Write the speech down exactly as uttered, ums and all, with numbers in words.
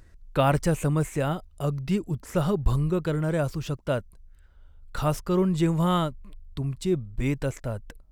कारच्या समस्या अगदी उत्साहभंग करणाऱ्या असू शकतात, खास करून जेव्हा तुमचे बेत असतात.